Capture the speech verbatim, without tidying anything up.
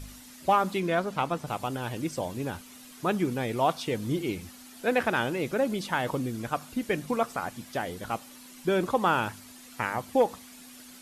ความจริงแล้วสถาบันสถาปนาแห่งที่สองนี่นะมันอยู่ในลอสเชมนี้เองและในขณะนั้นเองก็ได้มีชายคนหนึ่งนะครับที่เป็นผู้รักษาจิตใจนะครับเดินเข้ามาหาพวก